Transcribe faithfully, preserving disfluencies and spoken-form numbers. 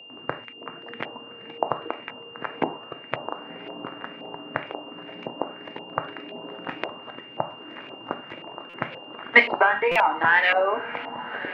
Miss Bundy on nine oh.